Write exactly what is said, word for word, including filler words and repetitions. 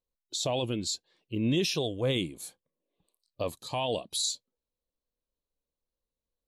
Sullivan's initial wave of call-ups